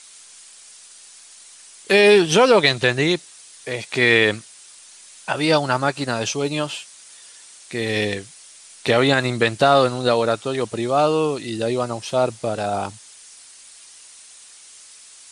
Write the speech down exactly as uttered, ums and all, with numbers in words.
Eh, yo lo que entendí es que había una máquina de sueños que, que habían inventado en un laboratorio privado y la iban a usar para,